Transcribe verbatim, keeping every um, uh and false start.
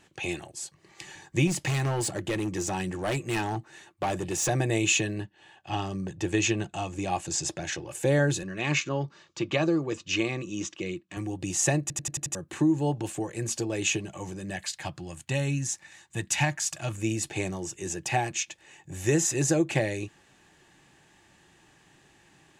panels. These panels are getting designed right now by the Dissemination um, Division of the Office of Special Affairs International, together with Jan Eastgate, and will be sent for approval before installation over the next couple of days. The text of these panels is attached. This is okay.